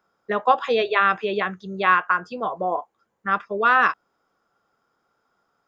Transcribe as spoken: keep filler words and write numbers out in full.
แล้วก็พยายาม พยายามกินยาตามที่หมอบอกนะ เพราะว่า